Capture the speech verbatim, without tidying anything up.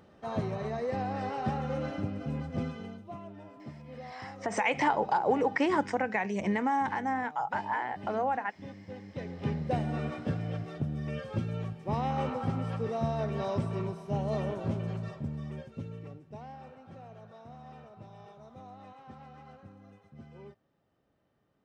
فساعتها اقول اوكي هتفرج عليها، انما انا ادور على